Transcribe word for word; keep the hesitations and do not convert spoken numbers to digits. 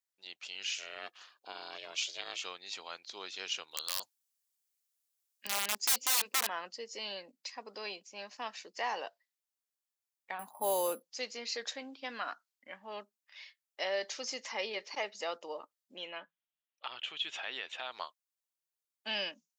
你平时啊、呃、有时间的时候，你喜欢做一些什么呢？嗯，最近不忙，最近差不多已经放暑假了，然后最近是春天嘛，然后呃出去采野菜比较多。你呢？啊，出去采野菜吗？嗯，